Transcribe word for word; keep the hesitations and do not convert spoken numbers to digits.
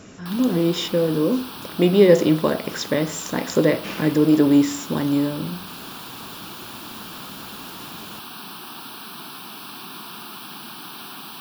I'm not really sure though. Maybe I'll just aim for express like so that I don't need to waste one year.